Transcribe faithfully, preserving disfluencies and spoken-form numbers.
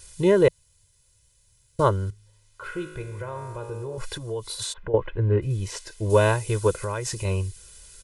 Nearly the sun, creeping round by the north towards the spot in the east where he would rise again.